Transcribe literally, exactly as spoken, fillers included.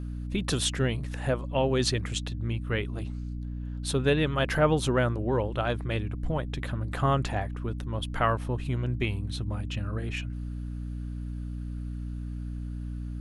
Feats of strength have always interested me greatly, so that in my travels around the world I've made it a point to come in contact with the most powerful human beings of my generation.